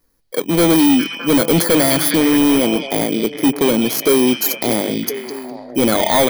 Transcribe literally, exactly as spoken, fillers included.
really, you know, internationally and, and the people in the States and, you know, all